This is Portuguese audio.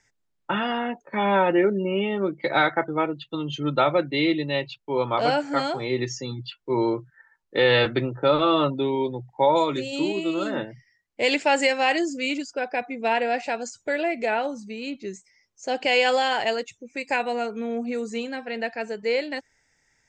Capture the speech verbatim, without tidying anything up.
Ah, cara, eu lembro que a capivara, tipo, não desgrudava dele, né? Tipo, amava ficar com Aham, ele, assim, tipo, é, brincando no colo e tudo, não sim. é? Ele fazia vários vídeos com a capivara, eu achava super legal os vídeos. Só que aí ela, ela tipo, ficava lá num riozinho na frente da casa dele, né?